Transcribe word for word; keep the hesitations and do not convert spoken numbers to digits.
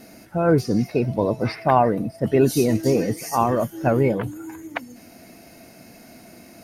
Person capable of restoring stability in this are of peril.